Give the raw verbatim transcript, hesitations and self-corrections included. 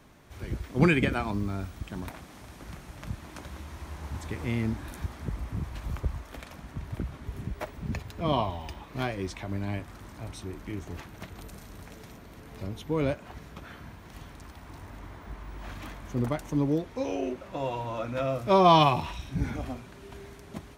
There you go. I wanted to get that on uh, camera. Let's get in. Oh, that is coming out absolutely beautiful. Don't spoil it. From the back, from the wall. Oh! Oh no! Oh!